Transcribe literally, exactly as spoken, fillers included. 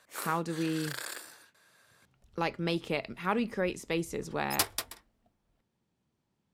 how do we like make it, how do we create spaces where